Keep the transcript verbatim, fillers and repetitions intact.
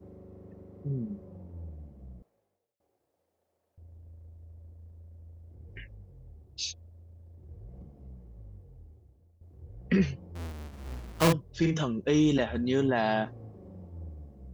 Ừm. Hông, phim Thần Y là hình như là